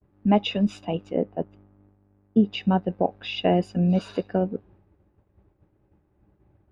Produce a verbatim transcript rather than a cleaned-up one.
Metron stated that each mother box shares a mystical